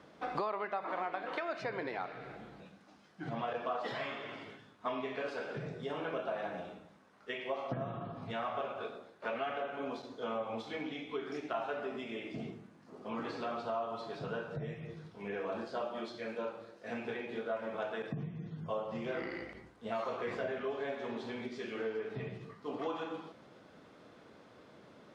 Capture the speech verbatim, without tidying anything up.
Government of Karnataka क्यों action में नहीं आ रही? हमारे पास नहीं, हम ये कर सकते हैं, ये हमने बताया नहीं। एक वक्त था यहाँ पर कर्नाटक में मुस, मुस्लिम लीग को इतनी ताकत दे दी गई थी, कमरुल इस्लाम साहब उसके सदर थे, तो मेरे वालिद साहब भी उसके अंदर अहम तरीन किरदार निभाते थे, और दीगर यहाँ पर कई सारे लोग हैं जो मुस्लिम लीग से जुड़े हुए थे। तो वो जो